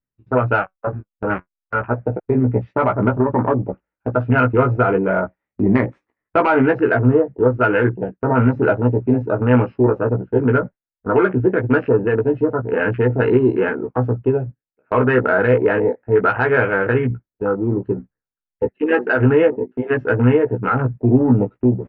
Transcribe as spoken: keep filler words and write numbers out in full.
سبع ساعات مثلاً. حتى في الفيلم كانش سبعه، كان بياخد رقم اكبر حتى عشان يعرف يوزع لل... للناس. طبعا الناس الاغنياء يوزع لعيلته يعني. طبعا الناس الاغنياء كان في ناس اغنياء مشهوره ساعتها في الفيلم ده. انا بقول لك الفكره كانت ماشيه ازاي، بس انا شايفها يعني شايفها ايه يعني لو حصل كده الحوار ده يبقى رايق يعني، هيبقى حاجه غريبه زي ما بيقولوا كده. كانت في ناس اغنياء كانت في ناس اغنياء كانت معاها قرون مكتوبه